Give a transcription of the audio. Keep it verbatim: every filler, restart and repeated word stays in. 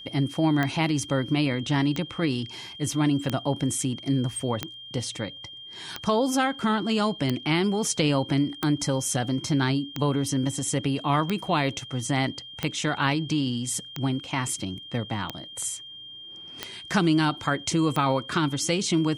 And former Hattiesburg Mayor Johnny Dupree is running for the open seat in the fourth District. Polls are currently open and will stay open until seven tonight. Voters in Mississippi are required to present picture I Ds when casting their ballots. Coming up, part two of our conversation with